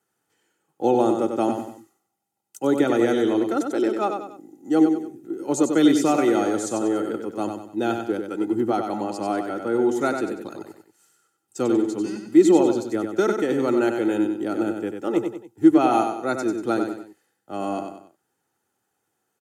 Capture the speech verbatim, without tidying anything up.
ollaan tota, oikealla jäljellä. Oli myös peli, joka on osa pelisarjaa, jossa on jo, jo tota, nähty, että niin kuin hyvää kamaa saa aikaa. Toi uusi Ratchet and Clank. Se oli, se oli visuaalisesti ihan törkeä hyvän näköinen ja näytti, että no niin, hyvää Ratchet and Clank uh,